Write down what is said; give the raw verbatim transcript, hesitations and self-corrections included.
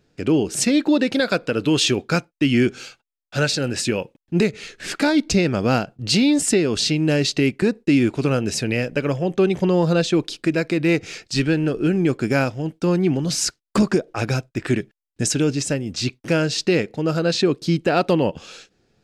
けど、成功できなかったらどうしようかっていう話なんですよ。で、深いテーマは人生を信頼していくっていうことなんですよね。だから本当にこのお話を聞くだけで自分の運力が本当にものすごく上がってくる。で、それを実際に実感して、この話を聞いた後の